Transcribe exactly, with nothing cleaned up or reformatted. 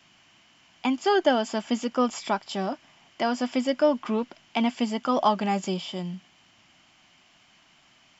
And so there was a physical structure, there was a physical group, and a physical organization.